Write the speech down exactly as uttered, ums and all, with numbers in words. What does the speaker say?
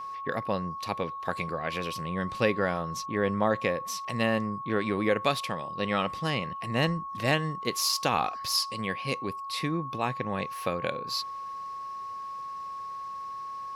You're up on top of parking garages or something. You're in playgrounds. You're in markets. And then you're, you're, you're at a bus terminal. Then you're on a plane. And then, then it stops and you're hit with two black and white photos.